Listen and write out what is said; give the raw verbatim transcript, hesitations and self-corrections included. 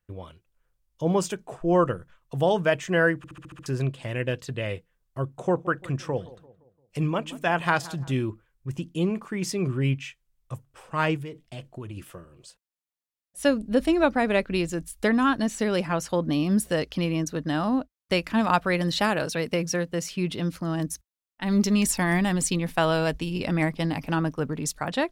Almost a quarter of all veterinary practices in Canada today are corporate-controlled, and much of that has to do with the increasing reach of private equity firms. So the thing about private equity is it's they're not necessarily household names that Canadians would know. They kind of operate in the shadows, right? They exert this huge influence. I'm Denise Hearn. I'm a senior fellow at the American Economic Liberties Project.